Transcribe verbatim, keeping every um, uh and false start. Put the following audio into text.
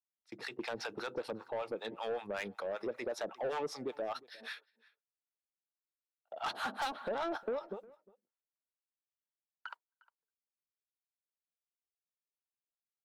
Sie kriegt die ganze Dritte von vorn von hinten. Oh mein Gott, ich habe die ganze Zeit außen gedacht.